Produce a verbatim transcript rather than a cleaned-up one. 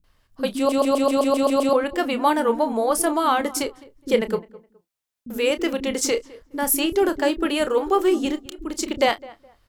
ஐயோ, ஒழுக்க விமானம் ரொம்ப மோசமா ஆடுச்சு. எனக்கு வேத்து விட்டுடுச்சு. நான் சீட்டோட கைப்பிடிய ரொம்பவே இறுக்கி பிடிச்சுக்கிட்டேன்.